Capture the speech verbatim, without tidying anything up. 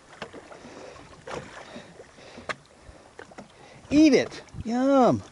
Eat it. Yum.